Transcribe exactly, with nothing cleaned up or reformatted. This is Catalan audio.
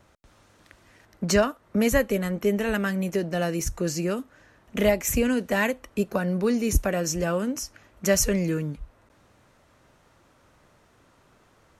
Jo, més atent a entendre la magnitud de la discussió, reacciono tard i quan vull disparar els lleons ja són lluny.